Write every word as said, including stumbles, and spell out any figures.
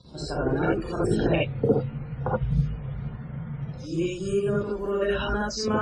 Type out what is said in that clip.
そしたらなんとかですね、ギリギリのところで放ちます。